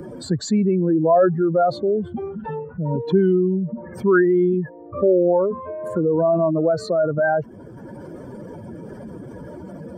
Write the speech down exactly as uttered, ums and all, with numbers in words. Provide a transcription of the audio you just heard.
succeedingly larger vessels, uh, two, three, four, for the run on the west side of Ash.